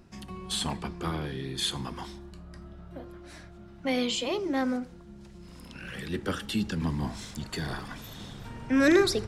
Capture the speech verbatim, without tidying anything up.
Sans papa et sans maman. Mais j'ai une maman. Elle est partie, ta maman, Icar. Mon nom, c'est